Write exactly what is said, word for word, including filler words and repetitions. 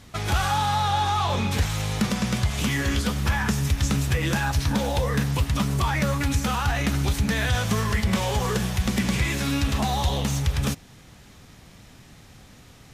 Years have passed since they last roared, but the fire inside was never ignored. In hidden halls,